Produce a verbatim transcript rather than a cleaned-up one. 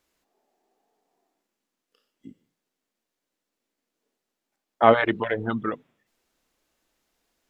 A ver, y por ejemplo,